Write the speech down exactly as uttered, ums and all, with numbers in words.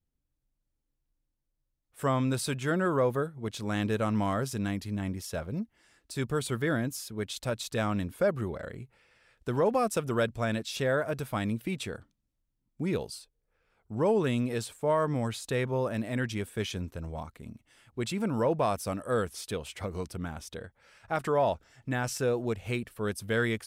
From the Sojourner rover, which landed on Mars in nineteen ninety-seven, to Perseverance, which touched down in February, the robots of the Red Planet share a defining feature: wheels. Rolling is far more stable and energy efficient than walking, which even robots on Earth still struggle to master. After all, NASA would hate for its very expensive